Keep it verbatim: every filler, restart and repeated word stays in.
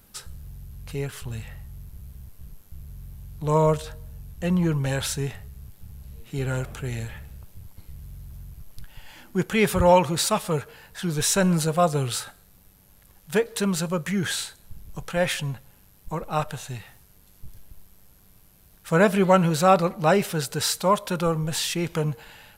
carefully. Lord, in your mercy, hear our prayer. We pray for all who suffer through the sins of others, victims of abuse, oppression, or apathy. For everyone whose adult life is distorted or misshapen